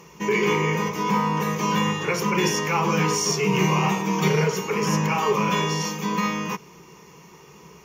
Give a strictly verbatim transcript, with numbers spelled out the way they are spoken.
Ты расплескалась синева, расплескалась.